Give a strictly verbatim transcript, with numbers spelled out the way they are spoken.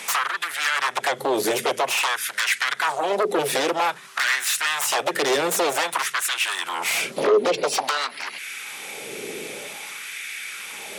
A rodoviária de Cacuz, o inspetor-chefe Gaspar Carrongo confirma a existência de crianças entre os passageiros. Deste acidente